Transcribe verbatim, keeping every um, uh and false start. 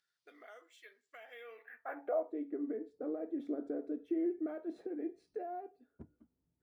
The motion failed, and Doughty convinced the legislature to choose Madison instead.